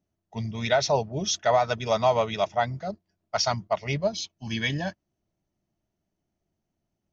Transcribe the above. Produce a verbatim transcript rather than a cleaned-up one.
Conduiràs el bus que va de Vilanova a Vilafranca, passant per Ribes, Olivella...